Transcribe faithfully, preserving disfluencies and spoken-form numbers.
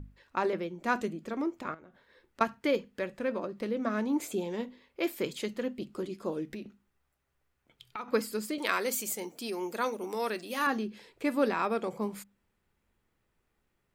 Alle ventate di tramontana batté per tre volte le mani insieme e fece tre piccoli colpi. A questo segnale si sentì un gran rumore di ali che volavano con